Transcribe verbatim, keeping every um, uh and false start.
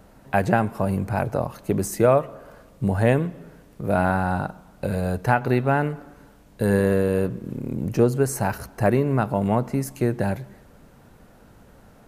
عجم خواهیم پرداخت که بسیار مهم و تقریباً جزو سخت‌ترین مقاماتی است که در